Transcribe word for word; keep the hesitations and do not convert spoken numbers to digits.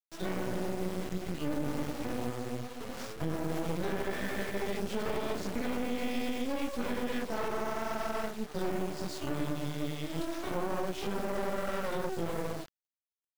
Angels greet with anthems sweet, for sure.